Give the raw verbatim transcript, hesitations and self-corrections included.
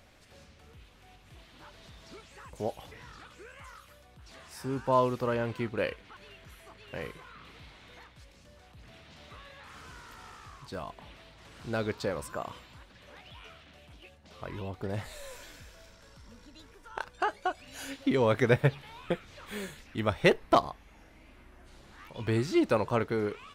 怖っ。スーパーウルトラヤンキープレイ。はい。じゃあ、殴っちゃいますか。あ、弱くね。弱くね。今、減ったベジータの火力